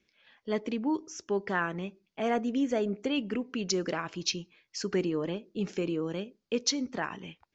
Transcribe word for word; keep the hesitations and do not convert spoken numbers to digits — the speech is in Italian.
La tribù Spokane era divisa in tre gruppi geografici: superiore, inferiore e centrale.